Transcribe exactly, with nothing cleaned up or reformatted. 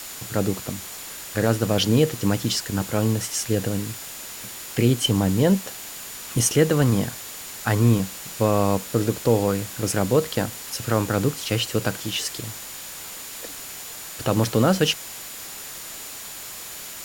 продуктам. Гораздо важнее это тематическая направленность исследований. Третий момент. Исследования, они в продуктовой разработке, в цифровом продукте чаще всего тактические. Потому что у нас очень